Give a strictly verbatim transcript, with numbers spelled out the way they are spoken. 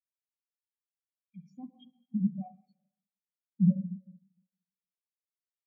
except for the fact that